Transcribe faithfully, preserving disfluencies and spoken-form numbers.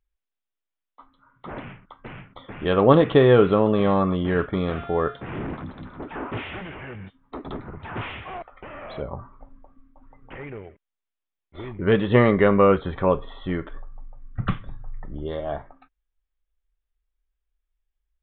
Yeah, the one-hit K O is only on the European port. So. The vegetarian gumbo is just called soup. Yeah.